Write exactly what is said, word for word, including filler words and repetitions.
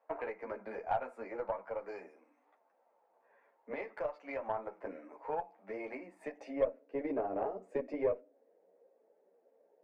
கிடைக்கும் என்று அரசு எதிர்பார்க்கிறது. மேற்கு ஆஸ்திரேலியா மாநிலத்தின் ஹோப் வேலி, சிட்டி ஆஃப் கெவினானா, சிட்டி ஆஃப்